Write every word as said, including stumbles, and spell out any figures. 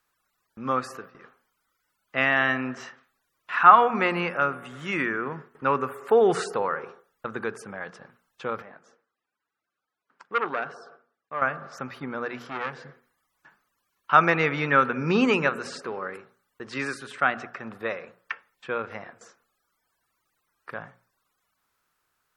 Most of you. And how many of you know the full story of the Good Samaritan? Show of hands. A little less. All right, some humility here. How many of you know the meaning of the story that Jesus was trying to convey? Show of hands. Okay.